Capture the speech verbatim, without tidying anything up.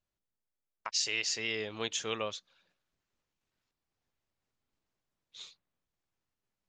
Sí, sí, muy chulos.